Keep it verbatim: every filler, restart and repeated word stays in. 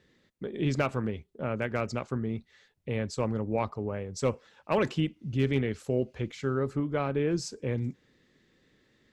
he's not for me. Uh, that God's not for me. And so I'm going to walk away. And so I want to keep giving a full picture of who God is. And